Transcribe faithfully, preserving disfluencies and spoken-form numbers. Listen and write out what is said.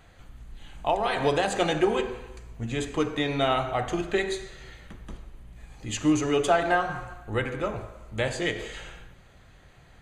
All right, well, that's gonna do it. We just put in uh, our toothpicks. These screws are real tight now. We're ready to go. That's it.